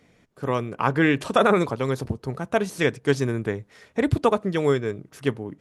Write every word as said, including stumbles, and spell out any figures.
그런 악을 처단하는 과정에서 보통 카타르시스가 느껴지는데 해리포터 같은 경우에는 그게 뭐